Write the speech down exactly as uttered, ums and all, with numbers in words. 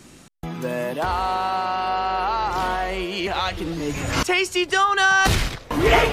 that I, I can make tasty donuts!